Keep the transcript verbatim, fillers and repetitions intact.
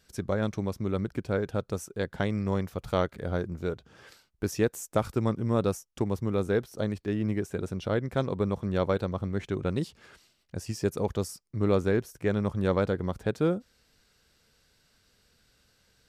F C Bayern Thomas Müller mitgeteilt hat, dass er keinen neuen Vertrag erhalten wird. Bis jetzt dachte man immer, dass Thomas Müller selbst eigentlich derjenige ist, der das entscheiden kann, ob er noch ein Jahr weitermachen möchte oder nicht. Es hieß jetzt auch, dass Müller selbst gerne noch ein Jahr weitergemacht hätte.